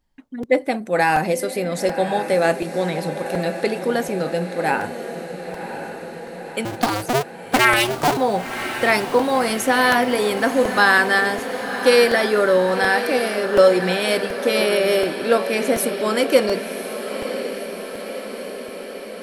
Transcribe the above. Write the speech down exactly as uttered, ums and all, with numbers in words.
Antes temporadas, eso sí, no sé cómo te va a ti con eso, porque no es película sino temporada. Entonces, traen como, traen como esas leyendas urbanas, que La Llorona, que Bloody Mary, que lo que se supone que no